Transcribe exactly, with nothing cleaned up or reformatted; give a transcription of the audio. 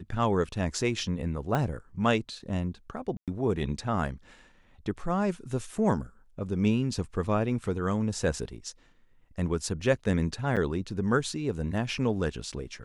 The power of taxation in the latter might, and probably would in time, deprive the former of the means of providing for their own necessities, and would subject them entirely to the mercy of the national legislature.